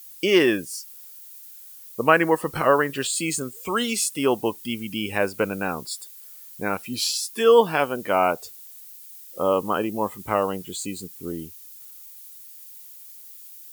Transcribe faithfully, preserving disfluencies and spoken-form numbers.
is the Mighty Morphin Power Rangers Season three Steelbook D V D has been announced. Now, if you still haven't got uh, Mighty Morphin Power Rangers Season three,